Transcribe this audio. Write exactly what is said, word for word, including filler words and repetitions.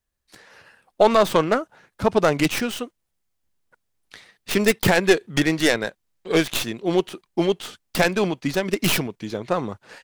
Ondan sonra kapıdan geçiyorsun. Şimdi kendi birinci yani öz kişiliğin umut umut kendi umut diyeceğim, bir de iş umut diyeceğim, tamam mı?